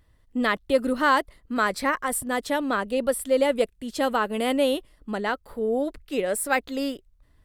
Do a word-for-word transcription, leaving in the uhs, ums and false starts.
नाट्यगृहात माझ्या आसनाच्या मागे बसलेल्या व्यक्तीच्या वागण्याने मला खूप किळस वाटली.